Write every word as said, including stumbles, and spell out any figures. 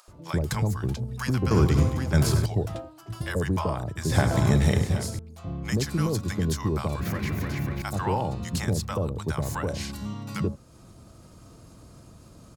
like comfort, breathability, and support. Every bod is happy in Hanes. Nature knows a thing or two about refreshing. After all, you can't spell it without fresh.